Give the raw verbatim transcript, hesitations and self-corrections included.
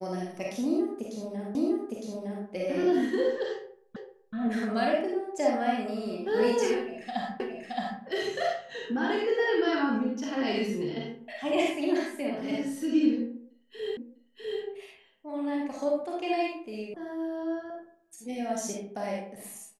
もうなんか気になって気になって気になって気になってあの丸くなっちゃう前に抜いちゃう丸くなる前はめっちゃ早いですね。早すぎますよ早ね。すぎる。もうなんかほっとけないっていう。あそれは失敗です。